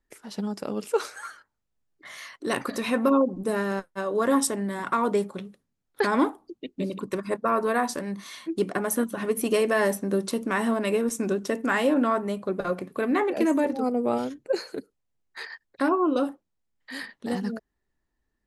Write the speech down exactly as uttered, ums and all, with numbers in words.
عشان اقعد في اول صف. لا، كنت بحب اقعد آه، ورا عشان اقعد اكل. فاهمه؟ يعني كنت بحب اقعد ورا عشان يبقى مثلا صاحبتي جايبه سندوتشات معاها وانا جايبه سندوتشات معايا ونقعد ناكل بقى وكده، كنا بنعمل كده تقسموا برضو. على بعض. اه والله. لا لا انا لا.